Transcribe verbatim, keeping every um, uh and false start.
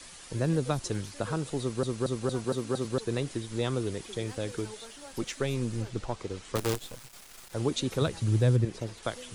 And then the Vatans, the handfuls of, of, of, of, of, of, of the natives of the Amazon exchanged their goods, which rained into the pocket of Fragoso, and which he collected with evident satisfaction.